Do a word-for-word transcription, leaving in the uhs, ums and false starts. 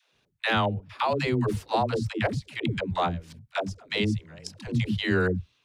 Now, how they were flawlessly executing them live, that's amazing, right? Sometimes you hear